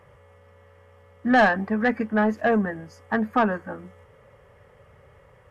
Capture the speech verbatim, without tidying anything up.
Learn to recognize omens and follow them.